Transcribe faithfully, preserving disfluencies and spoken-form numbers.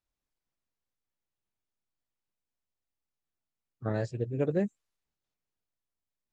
हाँ, ऐसे करके कर दे।